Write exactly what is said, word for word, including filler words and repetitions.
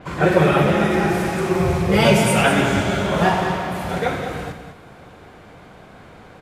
اركب العربية ماشي. لا اركب